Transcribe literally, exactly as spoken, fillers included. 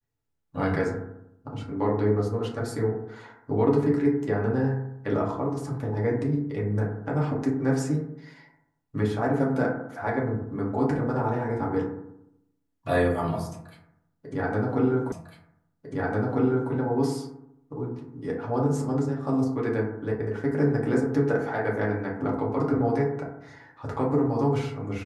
وهكذا. عشان برضه إيه، ما أزنقش نفسي و- وبرضه فكرة يعني أنا الآخرين أصلا في الحاجات دي، إن أنا حطيت نفسي مش عارف أبدأ في حاجة من من كتر ما أنا عليا حاجات أعملها. ايوه فاهم قصدك. يعني أنا كل يعني أنا كل كل ما أبص أقول يا- هو أنا هو أنا إزاي أخلص كل ده؟ لكن الفكرة إنك لازم تبدأ في حاجة فعلا، إنك لو كبرت المواضيع أنت هتكبر الموضوع، مش مش